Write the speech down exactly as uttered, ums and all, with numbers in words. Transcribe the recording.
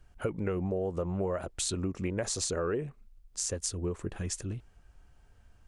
"Hope no more than more absolutely necessary," said Sir Wilfrid hastily.